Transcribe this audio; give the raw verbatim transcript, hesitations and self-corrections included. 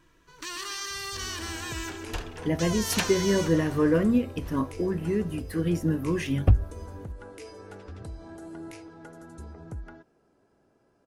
La vallée supérieure de la Vologne est un haut lieu du tourisme vosgien.